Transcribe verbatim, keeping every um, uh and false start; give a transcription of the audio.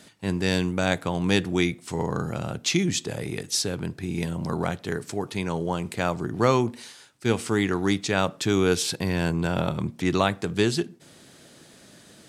And then back on midweek for uh, Tuesday at seven p.m., we're right there at fourteen oh one Calvary Road. Feel free to reach out to us, and um, if you'd like to visit,